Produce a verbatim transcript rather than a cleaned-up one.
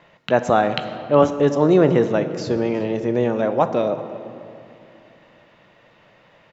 That's why. It was it's only when he's like swimming and anything then you're like what the